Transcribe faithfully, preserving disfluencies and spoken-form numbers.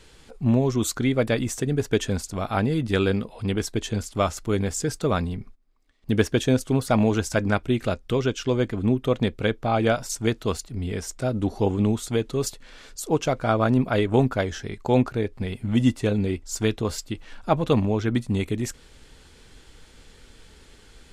môžu skrývať aj isté nebezpečenstva a nejde len o nebezpečenstva spojené s cestovaním. Nebezpečenstvom sa môže stať napríklad to, že človek vnútorne prepája svetosť miesta, duchovnú svetosť, s očakávaním aj vonkajšej, konkrétnej, viditeľnej svetosti a potom môže byť niekedy